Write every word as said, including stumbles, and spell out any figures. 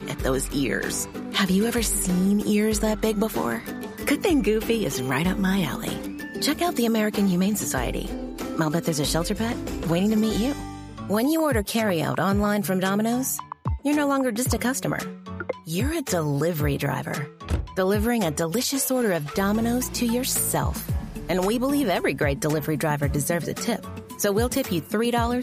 at those ears. Have you ever seen ears that big before? Good thing Goofy is right up my alley. Check out the American Humane Society. I'll bet there's a shelter pet waiting to meet you. When you order carryout online from Domino's, you're no longer just a customer. You're a delivery driver, delivering a delicious order of Domino's to yourself. And we believe every great delivery driver deserves a tip. So we'll tip you three dollars